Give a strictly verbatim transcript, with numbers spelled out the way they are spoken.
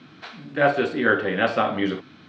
That's just irritating. That's not musical.